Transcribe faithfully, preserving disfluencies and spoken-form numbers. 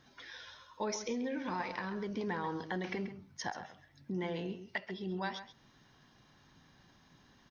Oes unrhyw rhai am fynd i mewn yn y gyntaf, neu ydy hi'n well?